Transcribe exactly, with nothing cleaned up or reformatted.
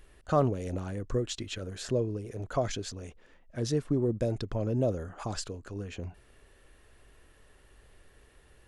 Conway and I approached each other slowly and cautiously, as if we were bent upon another hostile collision.